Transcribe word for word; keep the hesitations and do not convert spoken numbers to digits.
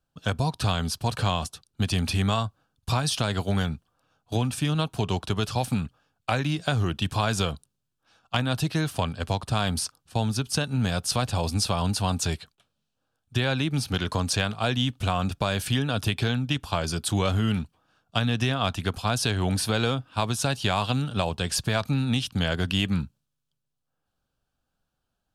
Epoch Times Podcast mit dem Thema Preissteigerungen. Rund vierhundert Produkte betroffen. Aldi erhöht die Preise. Ein Artikel von Epoch Times vom siebzehnten März zweitausendzweiundzwanzig. Der Lebensmittelkonzern Aldi plant bei vielen Artikeln, die Preise zu erhöhen. Eine derartige Preiserhöhungswelle habe es seit Jahren laut Experten nicht mehr gegeben.